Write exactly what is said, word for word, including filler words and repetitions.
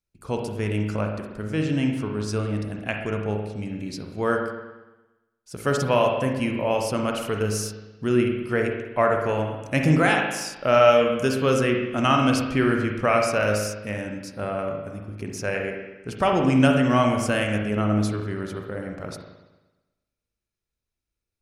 cultivating collective provisioning for resilient and equitable communities of work. So first of all, thank you all so much for this really great article, and congrats. Uh, this was a anonymous peer review process, and uh, I think we can say there's probably nothing wrong with saying that the anonymous reviewers were very impressed.